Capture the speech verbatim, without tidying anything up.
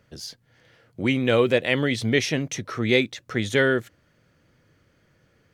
We know that Emory's mission to create, preserve,